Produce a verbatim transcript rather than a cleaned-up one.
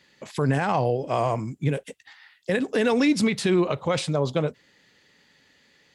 for now, um, you know, and it, and it leads me to a question that was going to,